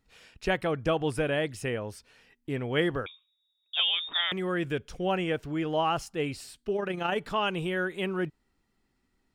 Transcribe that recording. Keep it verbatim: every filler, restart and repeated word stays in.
Check out Double Z Ag Sales in Weyburn. January the twentieth, we lost a sporting icon here in Regina.